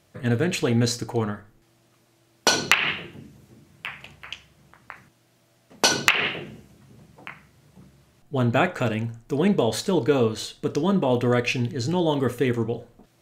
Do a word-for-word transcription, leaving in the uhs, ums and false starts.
and eventually missed the corner. When back cutting, the wing ball still goes, but the one ball direction is no longer favorable.